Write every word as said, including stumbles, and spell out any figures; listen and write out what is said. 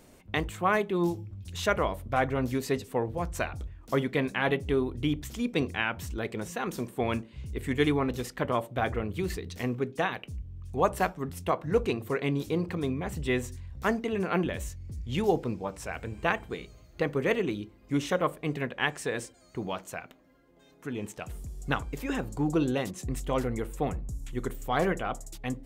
and try to shut off background usage for WhatsApp. Or you can add it to deep sleeping apps like in a Samsung phone if you really want to just cut off background usage. And with that, WhatsApp would stop looking for any incoming messages until and unless you open WhatsApp, and that way, temporarily, you shut off internet access to WhatsApp. Brilliant stuff. Now, if you have Google Lens installed on your phone, you could fire it up and